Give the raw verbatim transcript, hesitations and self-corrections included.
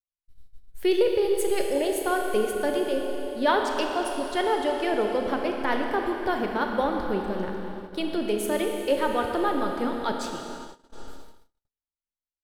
ଫିଲିପିନ୍ସରେ ଉଣେଇଶଶହ ତେସ୍ତରିରେ ୟଜ୍ ଏକ ସୂଚନାଯୋଗ୍ୟ ରୋଗ ଭାବେ ତାଲିକାଭୁକ୍ତ ହେବା ବନ୍ଦ ହୋଇଗଲା, କିନ୍ତୁ ଦେଶରେ ଏହା ବର୍ତ୍ତମାନ ମଧ୍ୟ ଅଛି ।